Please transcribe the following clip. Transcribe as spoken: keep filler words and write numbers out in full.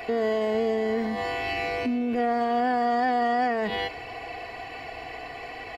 गा